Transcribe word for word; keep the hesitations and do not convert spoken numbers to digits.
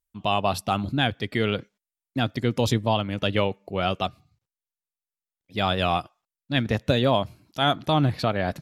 Tampaa vastaan, mutta näytti kyllä, näytti kyllä tosi valmiilta joukkueelta. Ja, ja en tiedä, että joo, tämä on ehkä sarja, että